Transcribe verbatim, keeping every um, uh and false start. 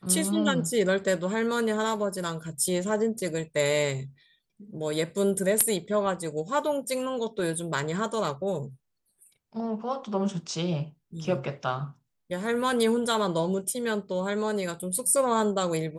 음, 칠순잔치 이럴 때도 할머니, 할아버지랑 같이 사진 찍을 때 뭐 예쁜 드레스 입혀가지고 화동 찍는 것도 요즘 많이 하더라고. 어, 그것도 너무 좋지. 음. 귀엽겠다. 이게 할머니 혼자만 너무 튀면 또 할머니가 좀 쑥스러워한다고